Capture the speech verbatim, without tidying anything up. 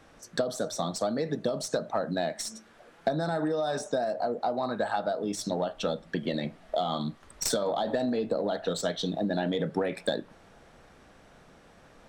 dubstep song. So I made the dubstep part next. And then I realized that I, I wanted to have at least an electro at the beginning. Um, so I then made the electro section, and then I made a break that